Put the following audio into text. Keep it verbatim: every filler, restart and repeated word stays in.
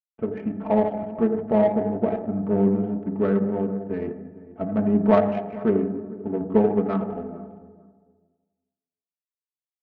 So she cast brick far from the western borders of the Great World Sea, a many-branched tree full of golden apples.